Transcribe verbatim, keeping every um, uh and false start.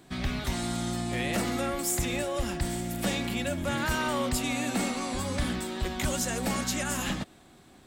And I'm still thinking about you, 'cause I want you.